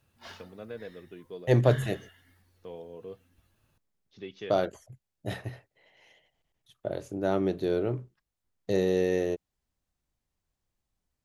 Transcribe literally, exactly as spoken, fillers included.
Bakın buna ne denir duygu olarak? Empati. Doğru. ikide iki. Süpersin. Süpersin. Devam ediyorum. Ee,